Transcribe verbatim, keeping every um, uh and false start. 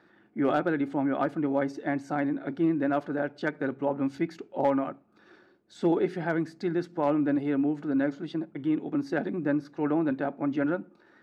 your Apple I D from your iPhone device and sign in again. Then after that, check that the problem fixed or not. So if you're having still this problem, then here move to the next solution. Again, open setting, then scroll down, then tap on general.